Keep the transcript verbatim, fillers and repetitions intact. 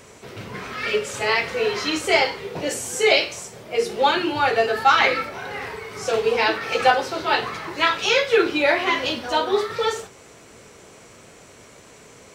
Exactly. She said the six is one more than the five. So we have a doubles plus one. Now Andrew here had a doubles plus